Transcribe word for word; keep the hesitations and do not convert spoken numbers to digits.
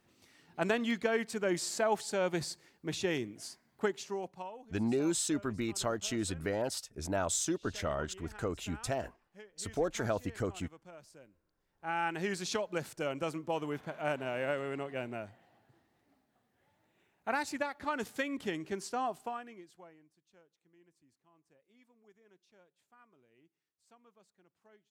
And then you go to those self-service machines. Quick straw poll. The new SuperBeets Heart Chews Advanced is now supercharged with Co Q ten. Support your healthy Co Q. And who's a shoplifter and doesn't bother with... Uh, no, we're not going there. And actually, that kind of thinking can start finding its way into church communities, can't it? Even within a church family, some of us can approach